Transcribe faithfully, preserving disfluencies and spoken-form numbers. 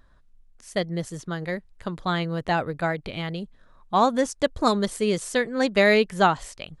said Missus Munger, complying without regard to Annie. "All this diplomacy is certainly very exhausting."